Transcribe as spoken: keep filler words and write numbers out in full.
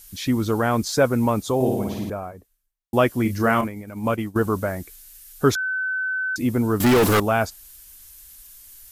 She was around seven months old when she died, likely drowning in a muddy riverbank. Her even revealed her last